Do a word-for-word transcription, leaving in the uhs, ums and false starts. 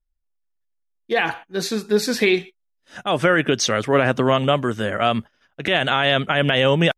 Yeah, this is this is he. Oh, very good, sir. I was worried I had the wrong number there. Um, again, I am I am Naomi.